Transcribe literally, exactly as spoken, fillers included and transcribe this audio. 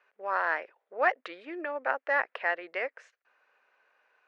Why, what do you know about that, Caddy Dix?